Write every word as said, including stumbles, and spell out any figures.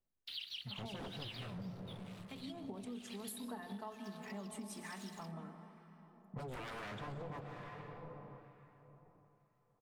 然后在英国就是除了苏格兰高地，你还有去其他地方吗？那我我就